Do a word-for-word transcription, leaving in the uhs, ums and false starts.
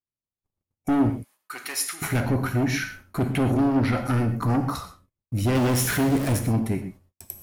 Oh! que t'estouffe la coqueluche, que te ronge un cancre, vieille estrie esdentée.